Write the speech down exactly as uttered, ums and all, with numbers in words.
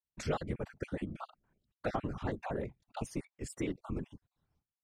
ꯗ꯭ꯔꯥꯒꯤ ꯃꯊꯛꯇ ꯂꯩꯕ ꯌꯥꯝꯅ ꯍꯥꯏꯇꯥꯔꯦ ꯑꯁꯤ ꯏꯁꯇꯦꯠ ꯑꯃꯅꯤ꯫